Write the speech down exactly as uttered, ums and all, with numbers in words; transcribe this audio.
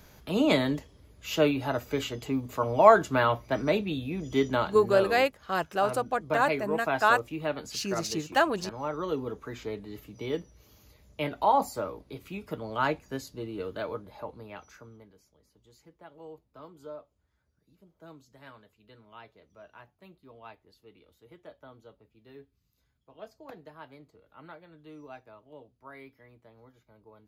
and show you how to fish a tube for largemouth that maybe you did not Google know. एक हात लावचा पट्टा त्यांना कात शिरशिरता म्हणजे I really would appreciate it if you did. And also, if you could like this video, that would help me out tremendously. So just hit that little thumbs up, or even thumbs down if you didn't like it. But I think you'll like this video. So hit that thumbs up if you do. But let's go ahead and dive into it. I'm not going to do like a little break or anything. We're just going to go ahead and